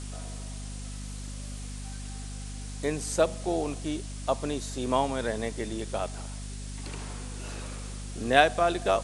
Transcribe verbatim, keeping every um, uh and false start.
इन सब को उनकी अपनी सीमाओं में रहने के लिए कहा था। न्यायपालिका